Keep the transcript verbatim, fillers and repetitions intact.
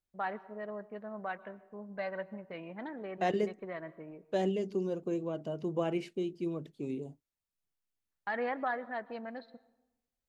बारिश वगैरह होती है तो हमें वाटर प्रूफ बैग रखनी चाहिए, है ना, ले पहले लेके जाना चाहिए। पहले तू मेरे को एक बात बता, तू बारिश पे ही क्यों अटकी हुई है? अरे यार बारिश आती है, मैंने सु-